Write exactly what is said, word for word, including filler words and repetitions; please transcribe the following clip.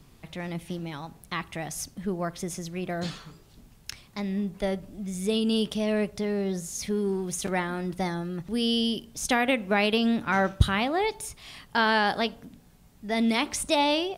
actor and a female actress who works as his reader. And the zany characters who surround them. We started writing our pilot uh, like the next day